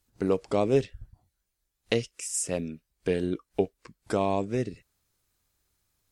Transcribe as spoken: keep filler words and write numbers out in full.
Eksempeloppgaver. Eksempeloppgaver.